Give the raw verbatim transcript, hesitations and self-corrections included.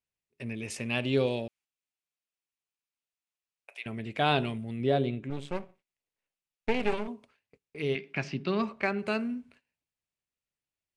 en el escenario latinoamericano, mundial incluso, pero eh, casi todos cantan